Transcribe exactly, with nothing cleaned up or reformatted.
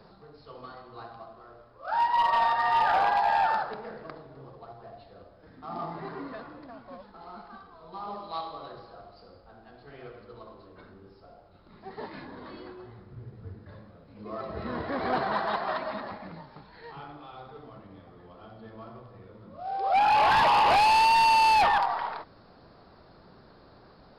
So mine and Black Butler. I think they're going to really like that show. Um, uh, a lot of, a lot of other stuff. So I'm, I'm turning it over to the lovely lady on this side. You are. I'm. Uh, good morning, everyone. I'm J. Michael Tatum.